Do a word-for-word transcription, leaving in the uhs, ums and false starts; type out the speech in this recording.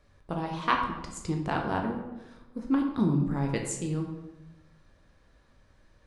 but I happened to stamp that ladder with my own private seal.